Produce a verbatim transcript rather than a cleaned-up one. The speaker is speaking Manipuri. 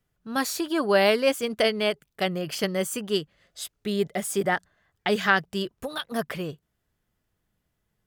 ꯃꯁꯤꯒꯤ ꯋꯥꯌꯔꯂꯦꯁ ꯏꯟꯇꯔꯅꯦꯠ ꯀꯅꯦꯛꯁꯟ ꯑꯁꯤꯒꯤ ꯁ꯭ꯄꯤꯗ ꯑꯁꯤꯗ ꯑꯩꯍꯥꯛꯇꯤ ꯄꯨꯡꯉꯛ ꯉꯛꯈ꯭ꯔꯦ !